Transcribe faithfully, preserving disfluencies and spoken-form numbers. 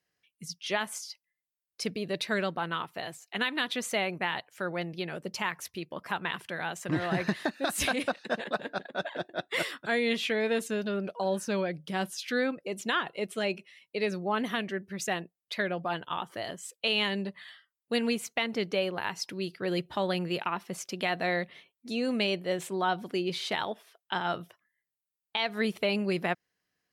is just to be the turtle bun office. And I'm not just saying that for when, you know, the tax people come after us and are like, are you sure this isn't also a guest room? It's not. It's like, it is one hundred percent turtle bun office. And when we spent a day last week really pulling the office together, you made this lovely shelf of everything we've ever